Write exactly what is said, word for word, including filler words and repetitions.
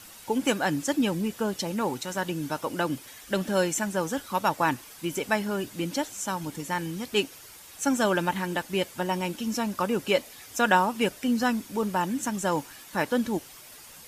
cũng tiềm ẩn rất nhiều nguy cơ cháy nổ cho gia đình và cộng đồng. Đồng thời, xăng dầu rất khó bảo quản vì dễ bay hơi, biến chất sau một thời gian nhất định. Xăng dầu là mặt hàng đặc biệt và là ngành kinh doanh có điều kiện. Do đó, việc kinh doanh, buôn bán xăng dầu phải tuân thủ